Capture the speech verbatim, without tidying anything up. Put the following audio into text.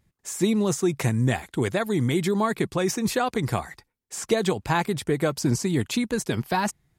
Seamlessly connect with every major marketplace and shopping cart. Schedule package pickups and see your cheapest and fast